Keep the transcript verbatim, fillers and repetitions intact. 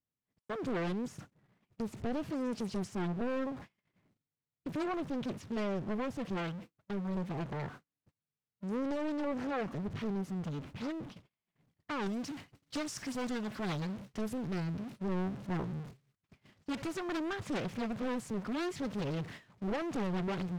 Sometimes it's better for you to just say, well, if you want to think it's blue, well, that's okay, I will leave it at that. You know in your heart that the pen is indeed pink, and just because I don't agree doesn't mean you're wrong. So it doesn't really matter if the other person agrees with you one day they might even